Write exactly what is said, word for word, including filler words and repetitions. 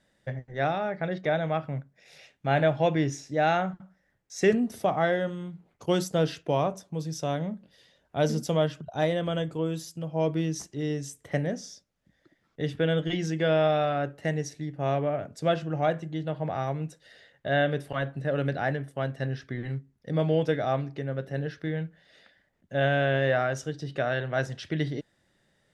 Ja, kann ich gerne machen. Meine Hobbys, ja, sind vor allem größtenteils Sport, muss ich sagen. Also zum Beispiel eine meiner größten Hobbys ist Tennis. Ich bin ein riesiger Tennisliebhaber. Zum Beispiel heute gehe ich noch am Abend äh, mit Freunden te- oder mit einem Freund Tennis spielen. Immer Montagabend gehen wir Tennis spielen. Äh, ja, ist richtig geil. Weiß nicht, spiele ich eh.